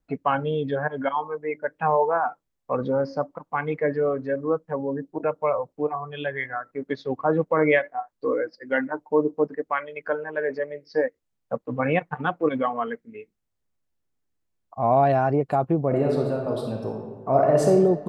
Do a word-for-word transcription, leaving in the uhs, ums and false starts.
कि पानी जो है गांव में भी इकट्ठा होगा, और जो है सबका पानी का जो जरूरत है वो भी पूरा प- पूरा होने लगेगा, क्योंकि सूखा जो पड़ गया था तो ऐसे गड्ढा खोद खोद के पानी निकलने लगे जमीन से। तब तो बढ़िया था ना पूरे गांव वाले के लिए। हाँ यार, ये काफी बढ़िया सोचा था उसने तो। और ऐसे ही लोग